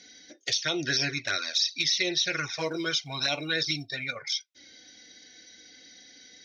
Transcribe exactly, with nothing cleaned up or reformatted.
Estan deshabitades i sense reformes modernes interiors.